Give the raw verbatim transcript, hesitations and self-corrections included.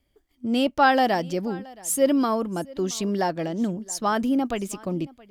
ನೇಪಾಳ ರಾಜ್ಯವು ಸಿರ್ಮೌರ್ ಮತ್ತು ಶಿಮ್ಲಾಗಳನ್ನು ಸ್ವಾಧೀನಪಡಿಸಿಕೊಂಡಿತು.